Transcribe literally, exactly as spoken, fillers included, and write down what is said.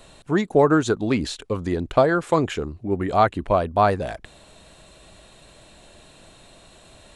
Three quarters at least of the entire function will be occupied by that.